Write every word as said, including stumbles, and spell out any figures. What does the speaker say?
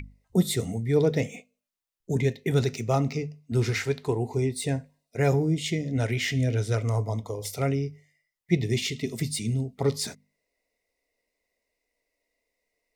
У цьому бюлетені уряд і великі банки дуже швидко рухаються, реагуючи на рішення Резервного банку Австралії підвищити офіційну процентну